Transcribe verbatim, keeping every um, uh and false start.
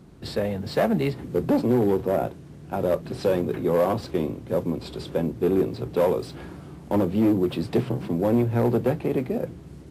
say in the seventies. But doesn't all of that add up to saying that you're asking governments to spend billions of dollars on a view which is different from one you held a decade ago?